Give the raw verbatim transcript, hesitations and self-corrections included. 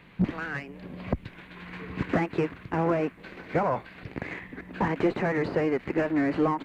Line. Thank you. I'll wait. Hello. I just heard her say that the governor has lost